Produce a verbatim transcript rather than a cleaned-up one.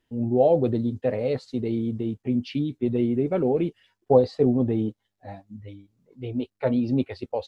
un luogo degli interessi, dei, dei principi, dei, dei valori, può essere uno dei, eh, dei, dei meccanismi che si possono